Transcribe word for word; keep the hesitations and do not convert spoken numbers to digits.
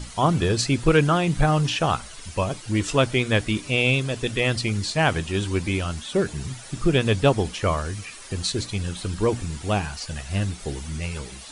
On this he put a nine-pound shot, but, reflecting that the aim at the dancing savages would be uncertain, he put in a double charge, consisting of some broken glass and a handful of nails.